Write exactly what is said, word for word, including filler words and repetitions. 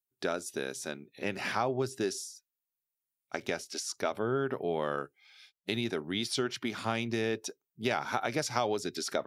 does this, and, and how was this, I guess, discovered, or any of the research behind it? Yeah, I guess how was it discovered?